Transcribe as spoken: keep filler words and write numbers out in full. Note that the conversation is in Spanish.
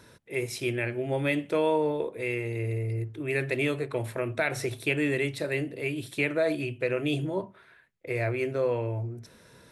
eh, si en algún momento eh, hubieran tenido que confrontarse izquierda y derecha, de- eh, izquierda y peronismo, eh, habiendo